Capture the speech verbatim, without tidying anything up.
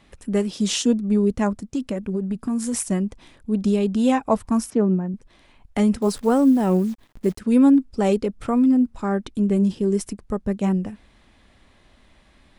that he should be without a ticket would be consistent with the idea of concealment, and it was well known that women played a prominent part in the nihilistic propaganda.